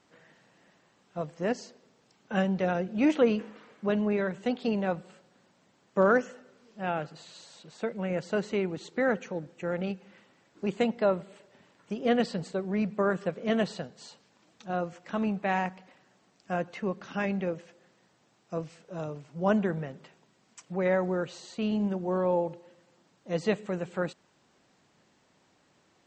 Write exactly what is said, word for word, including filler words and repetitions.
of this. And uh, usually when we are thinking of birth, uh, certainly associated with spiritual journey, we think of the innocence, the rebirth of innocence, of coming back uh, to a kind of, of, of wonderment where we're seeing the world as if for the first time.